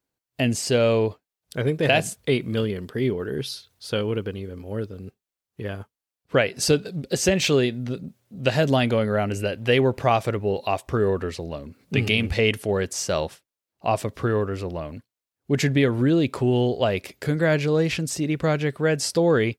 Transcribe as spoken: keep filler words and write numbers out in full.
And so I think they that's, had eight million pre-orders, so it would have been even more than, yeah. Right. So th- essentially, the, the headline going around is that they were profitable off pre-orders alone. The mm-hmm. game paid for itself off of pre-orders alone, which would be a really cool, like, congratulations, C D Projekt Red story.